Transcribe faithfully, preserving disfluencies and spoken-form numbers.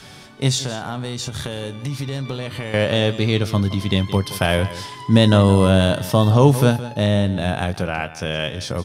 is uh, aanwezig uh, dividendbelegger, uh, beheerder van de dividendportefeuille, Menno uh, van Hoven. En uh, uiteraard uh, is ook